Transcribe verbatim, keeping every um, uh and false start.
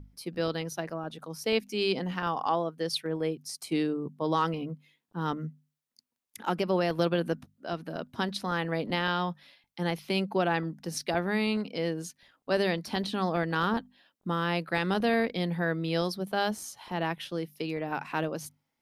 to building psychological safety and how all of this relates to belonging. Um, I'll give away a little bit of the of the punchline right now. And I think what I'm discovering is, whether intentional or not, my grandmother in her meals with us had actually figured out how to